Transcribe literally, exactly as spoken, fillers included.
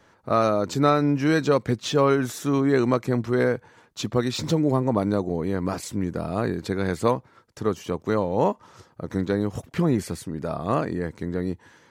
아, 지난주에 저 배철수의 음악 캠프에 집하기 신청곡 한 거 맞냐고. 예, 맞습니다. 예, 제가 해서 들어주셨고요. 아, 굉장히 혹평이 있었습니다. 예, 굉장히